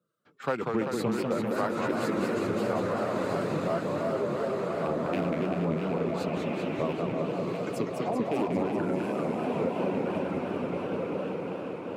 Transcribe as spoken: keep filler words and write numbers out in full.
try to break some of that fracture in one way. It's a complicated